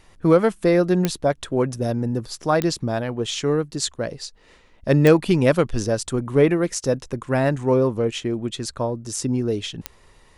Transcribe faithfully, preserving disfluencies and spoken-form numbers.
Whoever failed in respect towards them in the slightest manner was sure of disgrace, and no king ever possessed to a greater extent the grand royal virtue which is called dissimulation.